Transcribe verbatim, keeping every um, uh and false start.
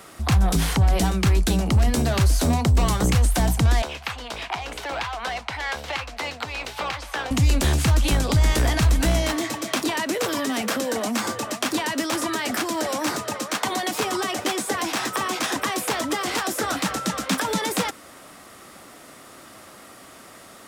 On a flight, I'm breaking windows, smoke bombs, guess that's my team. Eggs throughout my perfect degree for some dream fucking land. And I've been, yeah, I've been losing my cool. Yeah, I've been losing my cool. I wanna feel like this, I, I, I set the house on. I wanna set